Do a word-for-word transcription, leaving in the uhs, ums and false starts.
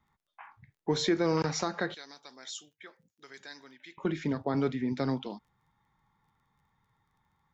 Possiedono una sacca chiamata marsupio, dove tengono i piccoli fino a quando diventano autonomi.